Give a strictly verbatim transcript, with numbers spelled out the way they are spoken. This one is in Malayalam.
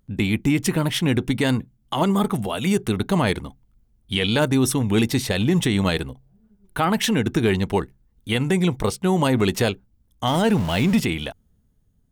ഡി. ടി. എച്ച് കണക്ഷൻ എടുപ്പിക്കാൻ അവന്മാർക്ക് വലിയ തിടുക്കമായിരുന്നു. എല്ലാ ദിവസവും വിളിച്ച് ശല്യം ചെയ്യുമായിരുന്നു. കണക്ഷൻ എടുത്തുകഴിഞ്ഞപ്പോൾ എന്തെങ്കിലും പ്രശ്നവുമായി വിളിച്ചാൽ ആരും മൈൻഡ് ചെയ്യില്ല.